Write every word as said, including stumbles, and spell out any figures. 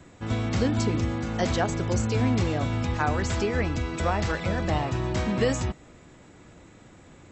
Bluetooth, adjustable steering wheel, power steering, driver airbag. This